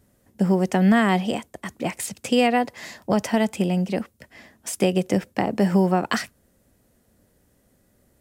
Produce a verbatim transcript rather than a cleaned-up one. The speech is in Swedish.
Behovet av närhet, att bli accepterad och att höra till en grupp. Och steget upp är behov av